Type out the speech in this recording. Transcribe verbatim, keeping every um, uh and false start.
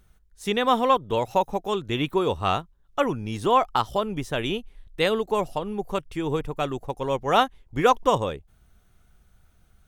Cinema হলত দৰ্শকসকল দেৰিকৈ অহা আৰু নিজৰ আসন বিচাৰি তেওঁলোকৰ সন্মুখত থিয় হৈ থকা লোকসকলৰ পৰা বিৰক্ত হয়।